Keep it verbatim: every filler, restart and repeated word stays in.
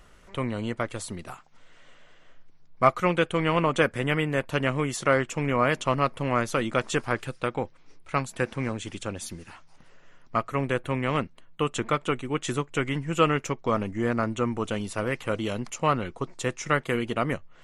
대통령이 밝혔습니다. 마크롱 대통령은 어제 베냐민 네타냐후 이스라엘 총리와의 전화통화에서 이같이 밝혔다고 프랑스 대통령실이 전했습니다. 마크롱 대통령은 또 즉각적이고 지속적인 휴전을 촉구하는 유엔 안전보장이사회 결의안 초안을 곧 제출할 계획이라며